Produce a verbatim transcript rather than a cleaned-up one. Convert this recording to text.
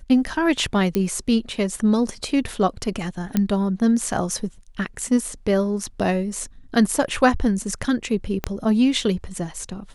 Encouraged by these speeches, the multitude flocked together and armed themselves with axes, bills, bows, and such weapons as country people are usually possessed of.